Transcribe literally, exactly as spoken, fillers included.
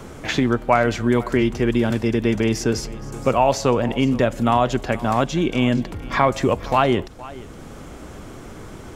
actually requires real creativity on a day-to-day basis, but also an in-depth knowledge of technology and how to apply it